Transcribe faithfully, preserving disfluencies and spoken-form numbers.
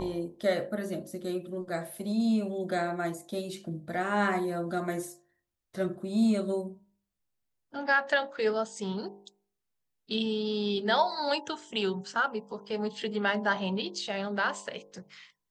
quer, por exemplo, você quer ir para um lugar frio, um lugar mais quente com praia, um lugar mais tranquilo. Um lugar tranquilo assim. E não muito frio, sabe? Porque muito frio demais dá rinite, aí não dá certo.